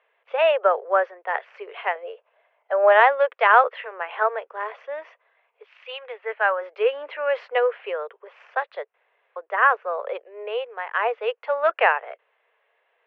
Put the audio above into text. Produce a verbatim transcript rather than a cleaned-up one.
Say, but wasn't that suit heavy? And when I looked out through my helmet glasses, it seemed as if I was digging through a snowfield with such a dazzle it made my eyes ache to look at it.